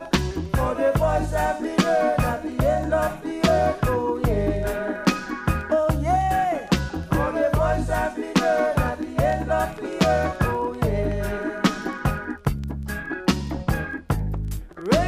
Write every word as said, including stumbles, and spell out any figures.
For the voice of the earth at the end of the earth, oh yeah. Oh yeah. For the voice of the earth at the end of the earth, oh yeah.